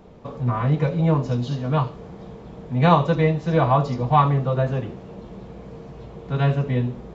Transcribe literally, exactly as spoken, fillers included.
哪一个应用程式？有没有？你看我这边是不是有好几个画面都在这里，都在这边？